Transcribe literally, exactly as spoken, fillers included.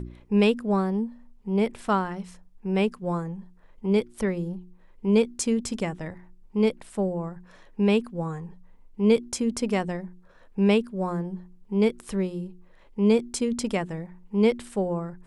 make one, knit five, make one, knit three, knit two together, knit four, make one, knit two together, make one, knit three, knit two together, knit four,